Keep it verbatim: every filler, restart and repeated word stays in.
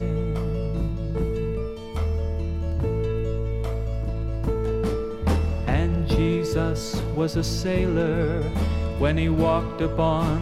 And Jesus was a sailor when he walked upon